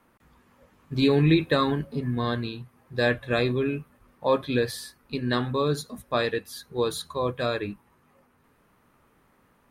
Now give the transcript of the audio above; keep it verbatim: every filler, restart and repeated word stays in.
The only town in Mani that rivaled Autlus in numbers of pirates was Skoutari.